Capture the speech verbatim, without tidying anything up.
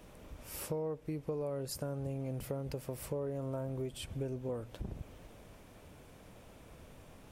Four people are standing in front of a foreign language billboard.